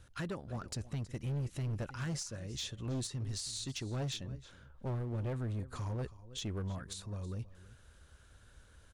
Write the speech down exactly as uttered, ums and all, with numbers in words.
I don't want to think that anything that I say should lose him his situation, or whatever you call it, she remarked slowly.